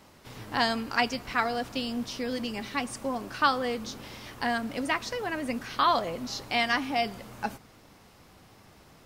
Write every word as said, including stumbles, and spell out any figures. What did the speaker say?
Um, I did powerlifting, cheerleading in high school and college. Um, it was actually when I was in college, and I had a